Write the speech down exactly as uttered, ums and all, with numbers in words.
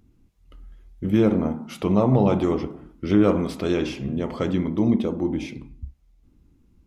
Верно, что нам, молодежи, живя в настоящем, необходимо думать о будущем.